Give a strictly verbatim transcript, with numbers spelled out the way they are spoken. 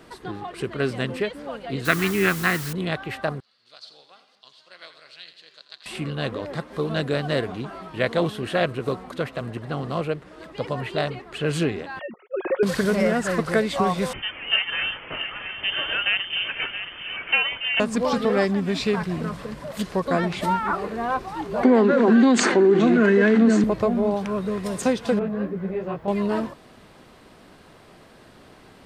przy prezydencie i zamieniłem nawet z nim jakieś tam dwa słowa. On sprawiał wrażenie człowieka tak silnego, tak pełnego energii, że jak ja usłyszałem, że go ktoś tam dźgnął nożem, to pomyślałem, przeżyje. Tego dnia spotkaliśmy się tacy przytuleni do siebie i płakaliśmy. Było mnóstwo ludzi, mnóstwo to było coś, czego nigdy nie zapomnę.